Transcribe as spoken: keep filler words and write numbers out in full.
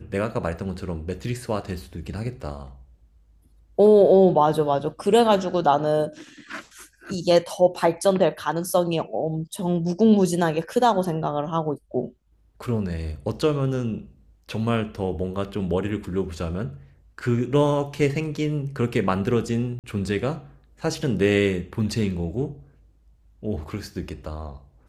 내가 아까 말했던 것처럼 매트릭스화 될 수도 있긴 하겠다. 어, 어, 맞아, 맞아. 그래가지고 나는 이게 더 발전될 가능성이 엄청 무궁무진하게 크다고 생각을 하고 있고. 그러네. 어쩌면은 정말 더 뭔가 좀 머리를 굴려보자면 그렇게 생긴, 그렇게 만들어진 존재가 사실은 내 본체인 거고, 오, 그럴 수도 있겠다.